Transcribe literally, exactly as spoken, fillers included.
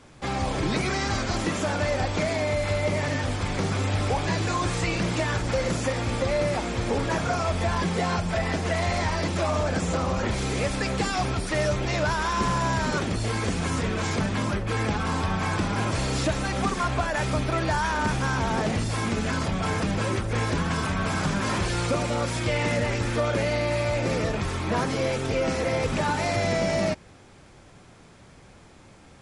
Liberados sin saber a qué, una luz incandescente, una roca te apedrea el corazón. Este caos no sé dónde va, en esta selva ya no hay piedad, ya no hay forma para controlar, ni una para poder frenar. Todos quieren correr, nadie quiere caer.